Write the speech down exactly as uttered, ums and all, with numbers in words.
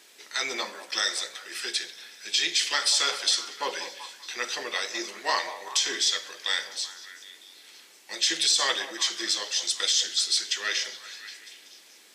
and the number of glands that can be fitted, as each flat surface of the body can accommodate either one or two separate glands. Once you've decided which of these options best suits the situation,